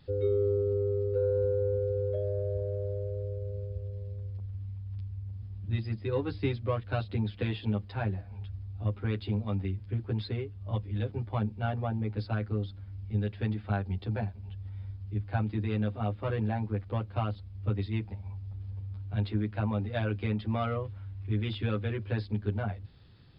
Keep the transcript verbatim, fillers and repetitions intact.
This is the overseas broadcasting station of Thailand, operating on the frequency of eleven point nine one megacycles in the twenty-five meter band. We've come to the end of our foreign language broadcast for this evening. Until we come on the air again tomorrow, we wish you a very pleasant good night.